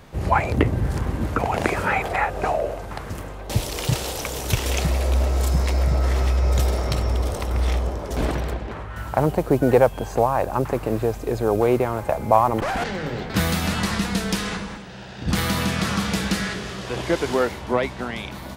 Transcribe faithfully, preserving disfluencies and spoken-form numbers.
White going behind that knoll. I don't think we can get up the slide. I'm thinking just, is there a way down at that bottom? The strip is where it's bright green.